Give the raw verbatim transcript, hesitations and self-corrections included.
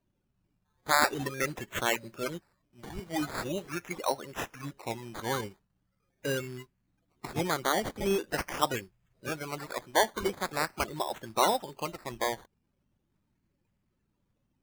ein paar Elemente zeigen können, die wohl so wirklich auch ins Spiel kommen sollen. Ähm, ich nehme mal ein Beispiel, das Krabbeln. Ja, wenn man sich auf den Bauch gelegt hat, lag man immer auf dem Bauch und konnte von Bauch